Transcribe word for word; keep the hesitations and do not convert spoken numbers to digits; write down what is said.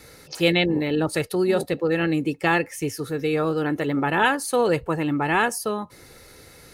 ¿Tienen los estudios, te pudieron indicar si sucedió durante el embarazo o después del embarazo?